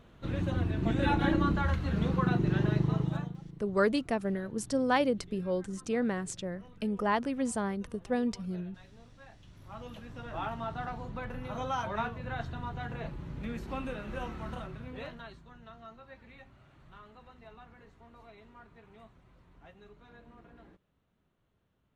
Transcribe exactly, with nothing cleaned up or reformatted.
The worthy governor was delighted to behold his dear master and gladly resigned the throne to him.